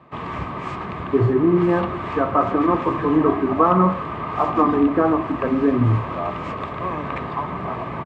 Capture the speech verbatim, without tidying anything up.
Desde niña se apasionó por sonidos urbanos, afroamericanos y caribeños.